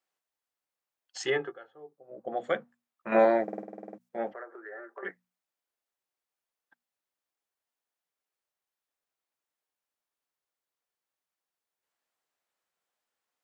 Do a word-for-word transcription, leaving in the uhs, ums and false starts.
Sí, en tu caso, ¿cómo cómo fue? ¿Cómo cómo fueron tus días en el colegio?